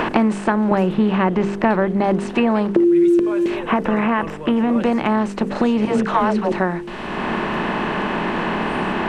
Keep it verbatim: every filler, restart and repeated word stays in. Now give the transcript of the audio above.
In some way, he had discovered Ned's feeling, had perhaps even been asked to plead his cause with her.